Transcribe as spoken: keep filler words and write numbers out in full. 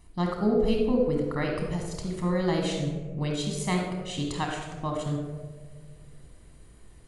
Like all people with a great capacity for elation, when she sank, she touched the bottom.